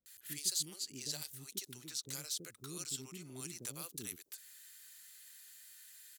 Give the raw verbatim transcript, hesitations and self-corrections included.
فیسس منٛز اضافہٕ ہیٚکہِ تُہنٛدِس گَھرس پٮ۪ٹھ غٲر ضروٗری مٲلی دباو ترٲوِتھ۔